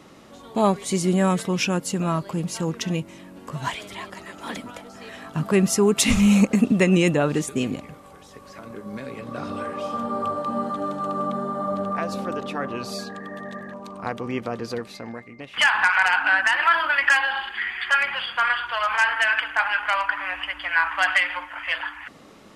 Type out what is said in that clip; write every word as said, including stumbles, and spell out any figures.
Pa se izvinjavam slušalcima ako im se učini, govari Dragana, molim te, ako im se učini da nije dobro snimljeno. As for the charges, I believe I deserve some recognition. Ćao kamera, da li možeš da mi kažeš šta misliš o tome što mlade devojke stavljaju provokativne slike na svoje Facebook profile?